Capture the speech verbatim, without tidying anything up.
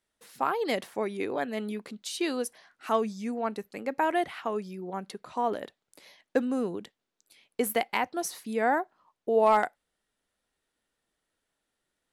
define it for you, and then you can choose how you want to think about it, how you want to call it. A mood is the atmosphere or